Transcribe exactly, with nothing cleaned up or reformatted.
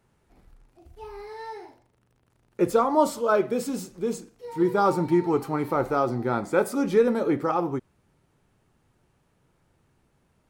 It's almost like this is this three thousand people with twenty-five thousand guns. That's legitimately probably